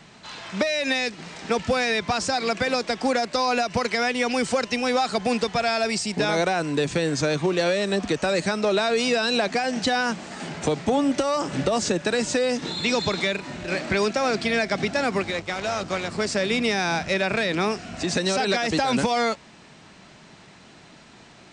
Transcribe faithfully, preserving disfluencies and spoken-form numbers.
Bennett no puede pasar la pelota Curatola porque venía muy fuerte y muy bajo. Punto para la visita. Una gran defensa de Julia Bennett que está dejando la vida en la cancha. Fue punto, doce trece. Digo porque preguntaba quién era la capitana, porque la que hablaba con la jueza de línea era Re, ¿no? Sí, señor. Saca Stanford.